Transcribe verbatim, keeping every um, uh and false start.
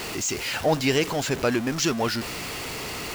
Et c'est, on dirait qu'on fait pas le même jeu. Moi, je